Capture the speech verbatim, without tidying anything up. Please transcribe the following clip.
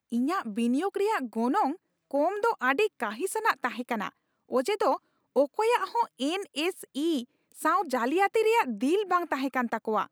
ᱤᱧᱟᱹᱜ ᱵᱤᱱᱤᱭᱳᱜ ᱨᱮᱭᱟᱜ ᱜᱚᱱᱚᱝ ᱠᱚᱢ ᱫᱚ ᱟᱹᱰᱤ ᱠᱟᱺᱦᱤᱥᱼᱟᱱᱟᱜ ᱛᱟᱦᱮᱸ ᱠᱟᱱᱟ ᱚᱡᱮᱫᱚ ᱚᱠᱚᱭᱟᱜ ᱦᱚᱸ ᱮᱱ ᱮᱥ ᱤ ᱥᱟᱶ ᱡᱟᱞᱤᱭᱟᱛᱤ ᱨᱮᱭᱟᱜ ᱫᱤᱞ ᱵᱟᱝ ᱛᱟᱦᱮᱸ ᱠᱟᱱ ᱛᱟᱠᱚᱣᱟ ᱾